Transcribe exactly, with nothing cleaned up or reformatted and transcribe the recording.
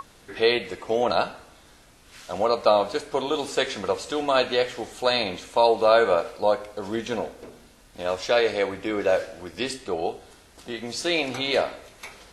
prepared the corner, and what I've done, I've just put a little section, but I've still made the actual flange fold over like original. Now I'll show you how we do that with this door. You can see in here,